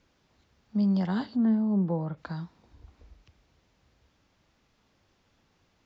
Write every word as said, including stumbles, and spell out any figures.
минеральная уборка